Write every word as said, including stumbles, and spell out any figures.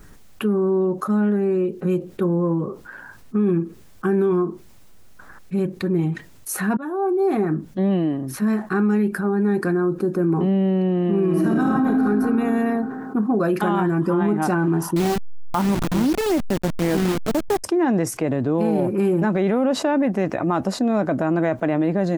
と、彼、えっと、うん、あの、えっとね、サバはね、うん。さ、あんまり買わないかな、売っててうーも。うん、サバはね、缶詰ん。の方がいいかなあ、なんてはいはい。思っちゃいますね。あの、缶詰って私、うん。ずっと好きなんですけれええ、ど、ええ、なんかいろいろ調べてて、まあ私の中で旦那がやっぱりアメリカ人